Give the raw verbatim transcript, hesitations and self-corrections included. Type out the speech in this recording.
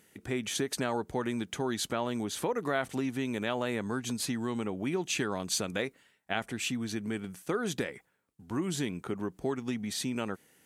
Page Six now reporting that Tori Spelling was photographed leaving an L A emergency room in a wheelchair on Sunday after she was admitted Thursday. Bruising could reportedly be seen on her